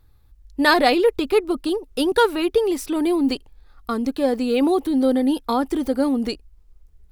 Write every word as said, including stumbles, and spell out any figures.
నా రైలు ticket booking ఇంకా waiting లిస్ట్లోనే ఉంది, అందుకే అది ఏమవుతుందోనని ఆత్రుతగా ఉంది.